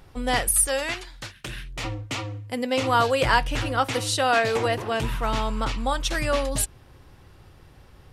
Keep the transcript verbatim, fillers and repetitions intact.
on that soon. In the meanwhile, we are kicking off the show with one from Montreal's